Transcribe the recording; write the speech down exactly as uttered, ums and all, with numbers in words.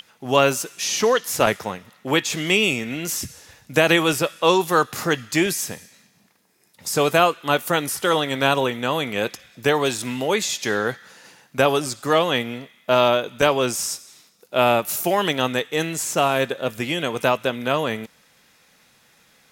was short cycling, which means that it was overproducing. So without my friends Sterling and Natalie knowing it, there was moisture that was growing, uh, that was uh, forming on the inside of the unit without them knowing.